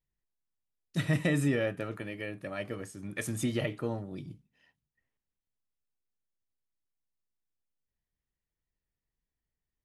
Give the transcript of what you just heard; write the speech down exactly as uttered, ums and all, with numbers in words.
Sí, obviamente, porque no hay que ver el tema de que pues, es un, es un C G I como muy...